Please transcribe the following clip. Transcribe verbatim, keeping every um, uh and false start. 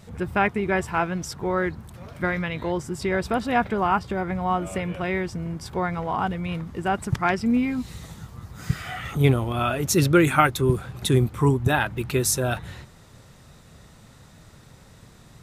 The fact that you guys haven't scored very many goals this year, especially after last year having a lot of the same players and scoring a lot, I mean, is that surprising to you? You know, uh, it's, it's very hard to, to improve that because uh,